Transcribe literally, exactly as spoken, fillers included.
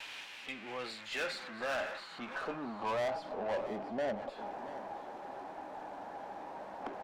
It was just that he couldn't grasp what it meant.